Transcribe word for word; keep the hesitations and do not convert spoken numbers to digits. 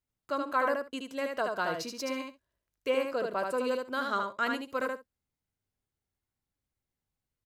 रक्कम काडप इतलें तकालशीचें तें करपाचो यत्न हांव आनीक परत